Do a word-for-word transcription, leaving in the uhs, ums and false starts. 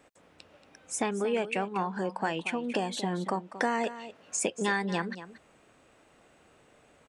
細妹約左我去葵涌嘅上角街食晏飲